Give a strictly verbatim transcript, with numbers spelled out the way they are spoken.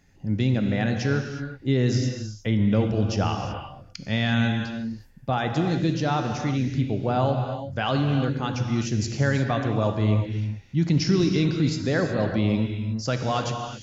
And being a manager is a noble job. And by doing a good job and treating people well, valuing their contributions, caring about their well-being, you can truly increase their well-being psychologically.